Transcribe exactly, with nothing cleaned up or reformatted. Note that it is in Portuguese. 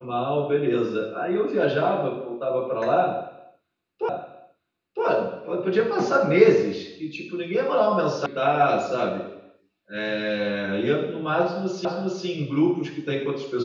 Normal, beleza. Aí eu viajava, voltava para lá, pô, podia passar meses e, tipo, ninguém ia mandar uma mensagem, tá, sabe? É, ia no máximo, assim, em grupos que tem com outras pessoas.